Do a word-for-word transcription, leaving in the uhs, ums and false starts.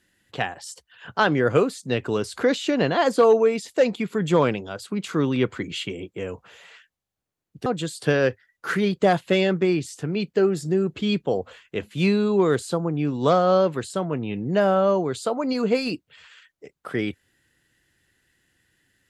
Cast. I'm your host, Nicholas Christian, and as always, thank you for joining us. We truly appreciate you. Just to create that fan base, to meet those new people. If you or someone you love or someone you know or someone you hate, create